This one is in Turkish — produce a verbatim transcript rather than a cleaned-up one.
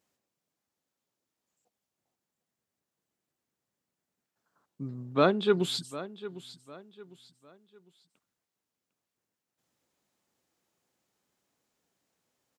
Bence bu sis bence bu sis bence bu sis bence bu sis